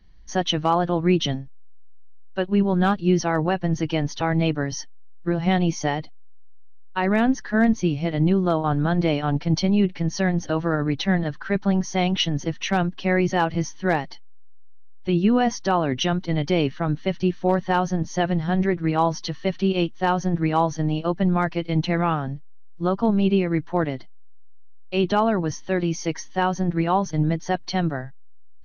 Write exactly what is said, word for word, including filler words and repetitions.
such a volatile region. But we will not use our weapons against our neighbors, Rouhani said. Iran's currency hit a new low on Monday on continued concerns over a return of crippling sanctions if Trump carries out his threat. The U S dollar jumped in a day from fifty-four thousand seven hundred rials to fifty-eight thousand rials in the open market in Tehran, local media reported. A dollar was thirty-six thousand rials in mid-September.